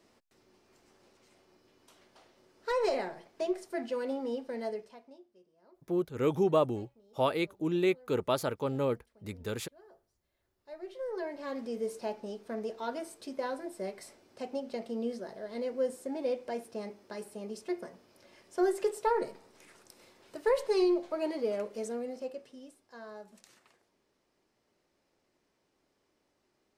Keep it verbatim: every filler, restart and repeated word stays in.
Hi there. Thanks for joining me for another technique video. पूत रघु बाबू हो एक उल्लेख करपासारको नट दिग्दर्शक. I originally learned how to do this technique from the August two thousand six Technique Junkie newsletter, and it was submitted by Stan by Sandy Strickland. So let's get started. The first thing we're going to do is I'm going to take a piece of